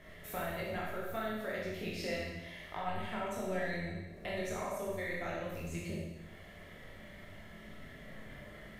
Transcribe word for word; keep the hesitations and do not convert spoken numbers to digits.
fun, if not for fun, for education, on how to learn. And there's also very valuable things you can